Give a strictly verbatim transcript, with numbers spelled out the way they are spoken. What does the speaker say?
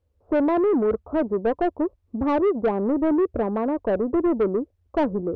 ସେମାନେ ମୂର୍ଖ ଯୁବକକୁ ଭାରି ଜ୍ଞାନୀ ବୋଲି ପ୍ରମାଣ କରିଦେବେ ବୋଲି କହିଲେ।